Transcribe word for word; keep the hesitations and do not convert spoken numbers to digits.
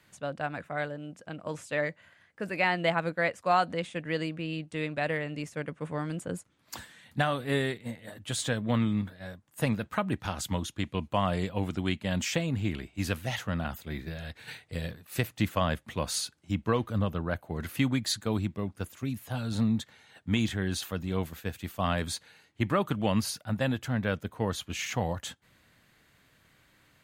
about Dan McFarland and Ulster, because again, they have a great squad. They should really be doing better in these sort of performances. Now, uh, just uh, one uh, thing that probably passed most people by over the weekend. Shane Healy, he's a veteran athlete, uh, uh, fifty-five plus. He broke another record. A few weeks ago, he broke the three thousand metres for the over fifty-fives. He broke it once, and then it turned out the course was short.